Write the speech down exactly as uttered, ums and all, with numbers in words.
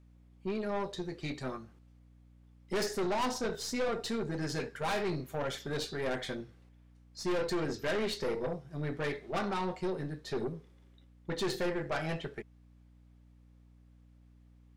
enol to the ketone. It's the loss of C O two that is a driving force for this reaction. C O two is very stable, and we break one molecule into two, which is favored by entropy.